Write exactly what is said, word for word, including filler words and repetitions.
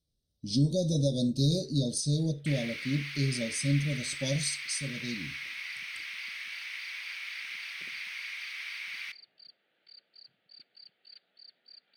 Juga de davanter i el seu actual equip és el Centre d'Esports Sabadell.